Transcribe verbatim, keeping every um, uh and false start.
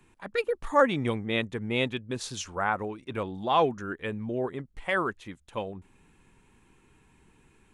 "I beg your pardon, young man," demanded Missus Rattle in a louder and more imperative tone.